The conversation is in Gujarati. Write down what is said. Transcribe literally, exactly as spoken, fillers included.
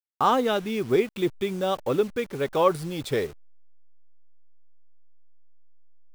આ યાદી વેઇટલિફ્ટિંગના ઓલિમ્પિક રેકોર્ડ્સની છે.